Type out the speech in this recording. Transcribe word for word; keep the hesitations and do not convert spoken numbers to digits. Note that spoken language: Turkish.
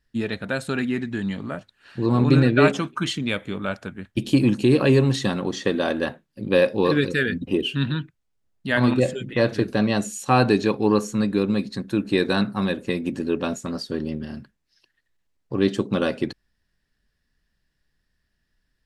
bir yere kadar. Sonra geri dönüyorlar. O zaman bir Onu daha nevi çok kışın yapıyorlar tabii. iki ülkeyi ayırmış yani o şelale ve o e, Evet, evet. Hı nehir. hı. Yani Ama onu ge- söyleyebilirim. gerçekten yani sadece orasını görmek için Türkiye'den Amerika'ya gidilir, ben sana söyleyeyim yani. Orayı çok merak ediyorum.